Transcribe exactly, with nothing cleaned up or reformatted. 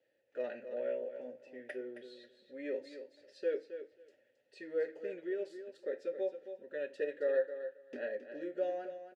gotten oil onto those wheels. So to uh, clean the wheels, it's quite simple. We're going to take our uh, glue gun